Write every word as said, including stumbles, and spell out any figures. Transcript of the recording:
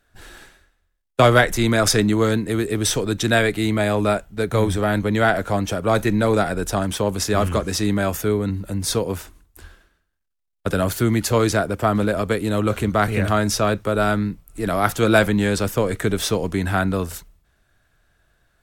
direct email saying you weren't. It was, it was sort of the generic email that, that goes mm. around when you're out of contract. But I didn't know that at the time, so obviously mm. I've got this email through and, and sort of, I don't know, threw me toys out the pram a little bit, you know, looking back yeah. in hindsight. But um, you know, after eleven years, I thought it could have sort of been handled